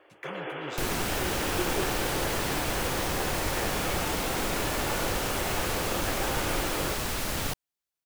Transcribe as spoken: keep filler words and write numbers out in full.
Coming close.